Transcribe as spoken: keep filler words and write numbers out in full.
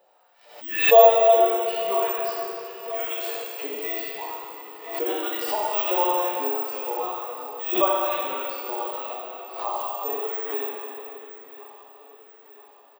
일반인들을 비교하면서 유니폼, 개인식과 그랬더니 성가대원의 연습도가 일반인의 연습도가 다섯 배, 열 배